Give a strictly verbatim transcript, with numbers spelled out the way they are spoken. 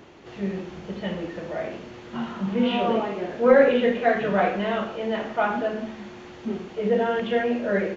through the ten weeks of writing. Visually. Oh, I get it. Where is your character right now in that process? Is it on a journey, or